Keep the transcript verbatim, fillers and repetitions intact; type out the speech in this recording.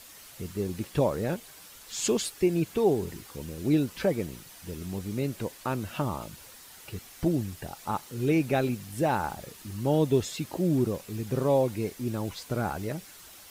e del Victoria, sostenitori come Will Tregenny del movimento Unharmed, che punta a legalizzare in modo sicuro le droghe in Australia,